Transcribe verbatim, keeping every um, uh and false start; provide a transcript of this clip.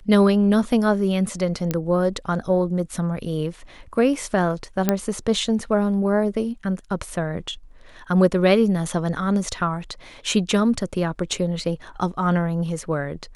Knowing nothing of the incident in the wood on Old Midsummer Eve, Grace felt that her suspicions were unworthy and absurd, and with the readiness of an honest heart, she jumped at the opportunity of honouring his word